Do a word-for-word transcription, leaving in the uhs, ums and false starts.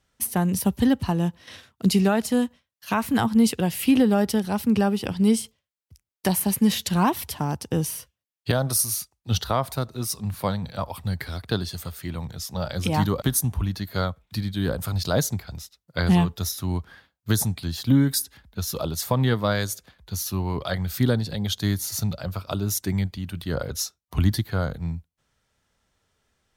Dann ist doch Pillepalle. Und die Leute raffen auch nicht, oder viele Leute raffen, glaube ich, auch nicht, dass das eine Straftat ist. Ja, und dass es eine Straftat ist und vor allem auch eine charakterliche Verfehlung ist. Ne? Also ja. die du Spitzenpolitiker, die, die du dir einfach nicht leisten kannst. Also, ja. dass du wissentlich lügst, dass du alles von dir weißt, dass du eigene Fehler nicht eingestehst. Das sind einfach alles Dinge, die du dir als Politiker in